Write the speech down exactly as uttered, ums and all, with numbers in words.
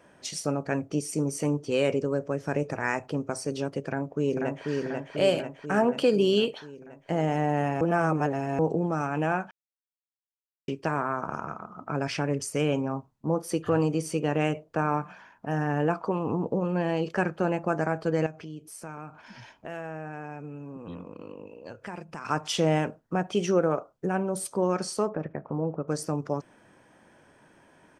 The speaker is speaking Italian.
Ci sono tantissimi sentieri dove puoi fare trekking, passeggiate tranquille, tranquille, e tranquille, anche lì eh, una mano umana a, a lasciare il segno, mozziconi di sigaretta, eh, la com- un- il cartone quadrato della pizza, ehm, cartacee, ma ti giuro, l'anno scorso, perché comunque questo è un po'